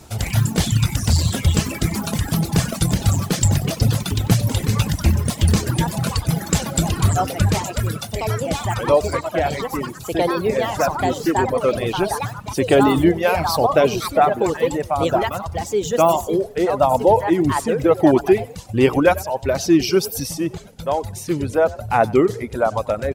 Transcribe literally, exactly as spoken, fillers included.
Donc, ce qui arrive, c'est que les lumières sont ajustables. C'est que les lumières sont ajustables indépendamment d'en haut et d'en bas et aussi de côté. Les roulettes sont placées juste ici. Donc, si vous êtes à deux et que la motoneige